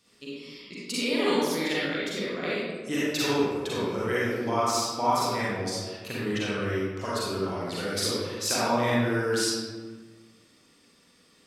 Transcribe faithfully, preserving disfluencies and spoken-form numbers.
Animals regenerate too, right? Yeah, totally, totally. Right? Lots, lots of animals can regenerate parts of their bodies, right? So salamanders,